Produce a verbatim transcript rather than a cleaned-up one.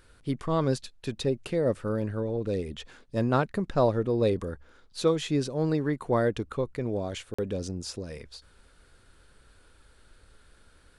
He promised to take care of her in her old age, and not compel her to labor, so she is only required to cook and wash for a dozen slaves.